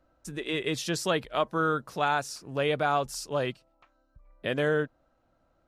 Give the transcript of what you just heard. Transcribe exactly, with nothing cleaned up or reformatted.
it's just like upper class layabouts, like, and they're